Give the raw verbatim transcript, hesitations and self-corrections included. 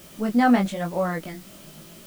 with no mention of Oregon.